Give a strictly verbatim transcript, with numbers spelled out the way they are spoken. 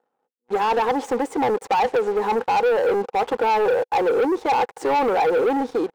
Ja, da habe ich so ein bisschen meine Zweifel. Also wir haben gerade in Portugal eine ähnliche Aktion oder eine ähnliche